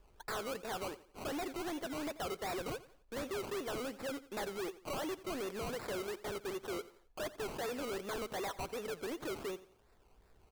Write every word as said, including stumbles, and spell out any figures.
ఆవిర్భావం సమర్థవంతమైన కవితాలను విదేశీ వాణిజ్యం మరియు వాణిజ్య నిర్మాణ శైలి అని పిలుచు కొత్త శైలి నిర్మాణ కళ అభివృద్ధిని చేసే